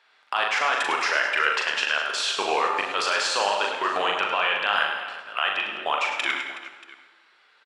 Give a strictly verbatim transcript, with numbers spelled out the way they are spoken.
I tried to attract your attention at the store because I saw that you were going to buy a diamond, and I didn't want you to.